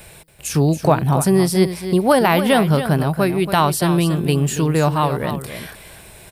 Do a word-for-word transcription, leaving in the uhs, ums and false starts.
主管哈，甚至是你未来任何可能会遇到生命灵数六号人。